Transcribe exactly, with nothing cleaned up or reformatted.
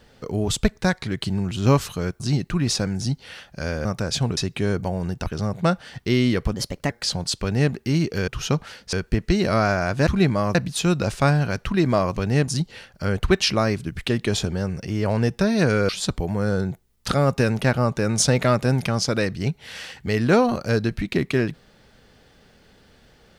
au spectacle qui nous offre dit, tous les samedis. Euh, présentation, c'est que, bon, on est en présentement et il n'y a pas de spectacles qui sont disponibles et euh, tout ça. Euh, Pépé avait tous les mardis l'habitude à faire tous les mardis un Twitch live depuis quelques semaines. Et on était, euh, je sais pas moi, une trentaine, quarantaine, cinquantaine quand ça allait bien. Mais là, euh, depuis quelques...